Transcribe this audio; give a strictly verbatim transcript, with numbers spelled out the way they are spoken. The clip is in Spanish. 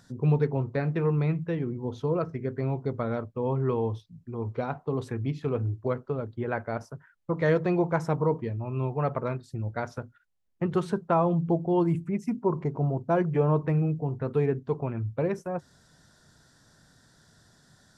Como te conté anteriormente, yo vivo solo, así que tengo que pagar todos los, los gastos, los servicios, los impuestos de aquí de la casa, porque ya yo tengo casa propia, no, no con apartamento, sino casa. Entonces estaba un poco difícil porque como tal yo no tengo un contrato directo con empresas